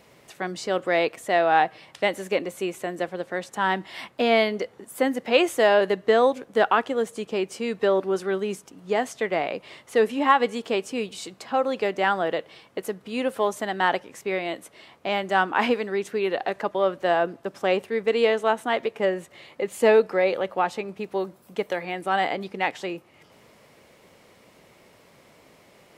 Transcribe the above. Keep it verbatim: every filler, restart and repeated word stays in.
from Shield Break. So uh, Vince is getting to see Senza for the first time. And Senza Peso, the build, the Oculus D K two build was released yesterday. So if you have a D K two, you should totally go download it. It's a beautiful cinematic experience. And um, I even retweeted a couple of the, the playthrough videos last night because it's so great, like watching people get their hands on it, and you can actually